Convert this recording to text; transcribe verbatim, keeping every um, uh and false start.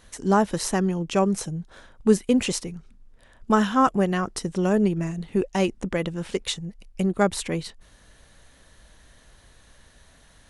Life of Samuel Johnson was interesting. My heart went out to the lonely man who ate the bread of affliction in Grub Street.